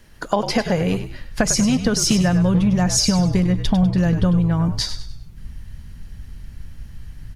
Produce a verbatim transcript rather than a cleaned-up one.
altérée facilite aussi la modulation vers le ton de la dominante.